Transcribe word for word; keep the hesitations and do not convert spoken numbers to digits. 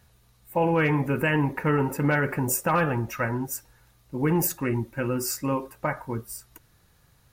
Following the then current American styling trends, the windscreen pillars sloped backwards.